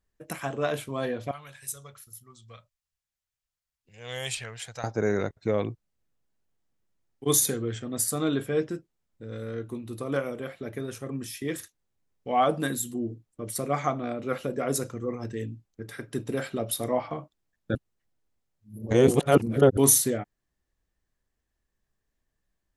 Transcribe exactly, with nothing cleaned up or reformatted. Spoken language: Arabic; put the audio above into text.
تحرقها شويه، فاعمل حسابك في فلوس بقى. ماشي يا باشا، تحت رجلك، يلا. بص يا باشا، انا السنه اللي فاتت آه، كنت طالع رحله كده شرم الشيخ، وقعدنا اسبوع. فبصراحه انا الرحله دي عايز اكررها تاني، كانت حته رحله بصراحه. ايه فعلا. بص يعني،